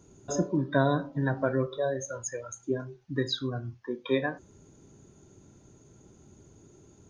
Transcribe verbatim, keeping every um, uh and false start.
Está sepultada en la parroquia de San Sebastián de su Antequera.